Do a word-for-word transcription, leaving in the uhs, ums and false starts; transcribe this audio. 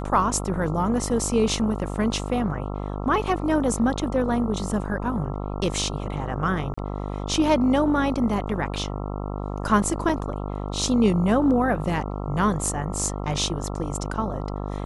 Prost, through her long association with the French family, might have known as much of their languages of her own, if she had had a mind. She had no mind in that direction. Consequently, she knew no more of that nonsense, as she was pleased to call it,